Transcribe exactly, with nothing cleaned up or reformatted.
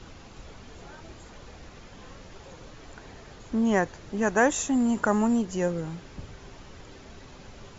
нет я дальше никому не делаю